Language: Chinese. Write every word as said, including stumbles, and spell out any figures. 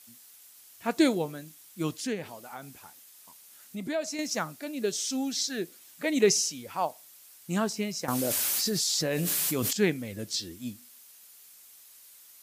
他对我们有最好的安排。你不要先想跟你的舒适跟你的喜好，你要先想的是神有最美的旨意。